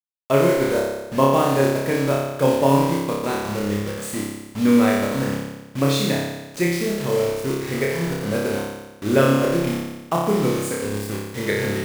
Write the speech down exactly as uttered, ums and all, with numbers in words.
ꯑꯔꯣꯏꯕꯗ ꯃꯄꯥꯡꯒꯜ ꯑꯀꯟꯕ ꯀꯝꯄꯥꯎꯟꯒꯤ ꯐꯛꯂꯥꯡ ꯑꯃ ꯂꯩꯕ ꯑꯁꯤ ꯅꯨꯡꯉꯥꯏꯕ ꯑꯃꯅꯤ꯫ ꯃꯁꯤꯅ ꯆꯦꯛꯁꯤꯟ ꯊꯧꯔꯥꯡꯁꯨ ꯍꯦꯟꯒꯠꯍꯟꯕꯇ ꯅꯠꯇꯅ ꯂꯝ ꯑꯗꯨꯒꯤ ꯑꯄꯨꯟꯕ ꯃꯁꯛ ꯑꯗꯨꯁꯨ ꯍꯦꯟꯒꯠꯍꯜꯂꯤ꯫